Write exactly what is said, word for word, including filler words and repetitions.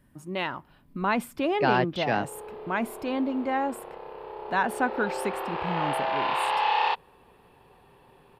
Now, my standing gotcha. desk, my standing desk, that sucker's sixty pounds at least.